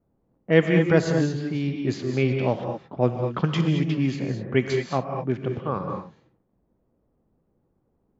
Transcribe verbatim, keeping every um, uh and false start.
Every presidency is made of con- continuities and breaks up with the past.